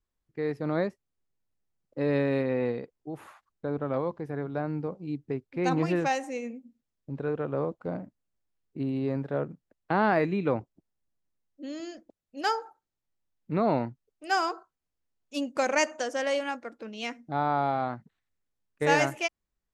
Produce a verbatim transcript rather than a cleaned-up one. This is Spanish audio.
¿Qué eso no es? Eh, uf, entra dura la boca y sale blando y Está pequeño. muy Ese fácil. entra dura la boca y entra. Ah, el hilo. Mm, no, No. no, incorrecto, solo hay una oportunidad. Ah, ¿qué ¿Sabes era? qué?